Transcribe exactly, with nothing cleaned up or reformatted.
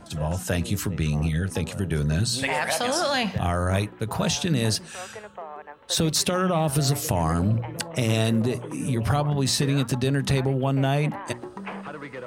First of all, thank you for being here. Thank you for doing this. Absolutely. All right. The question is, so it started off as a farm, and you're probably sitting at the dinner table one night.